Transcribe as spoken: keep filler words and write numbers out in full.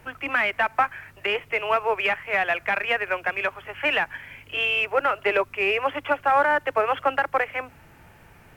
última etapa de este nuevo viaje a la Alcarria de don Camilo José Cela. Y bueno, de lo que hemos hecho hasta ahora te podemos contar, por ejemplo,